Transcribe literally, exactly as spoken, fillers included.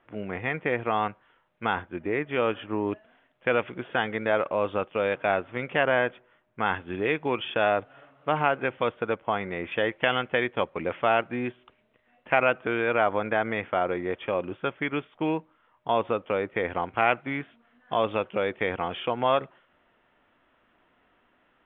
بوم هند تهران، محدوده جاجرود، ترافیک سنگین در آزادراه قزوین کرج، محدوده گلشهر و حد فاصله پایینه شهید کلانتری تا پل فردیس، تردد روان در محورهای چالوس فیروزکو، آزادراه تهران پردیس، آزادراه تهران شمال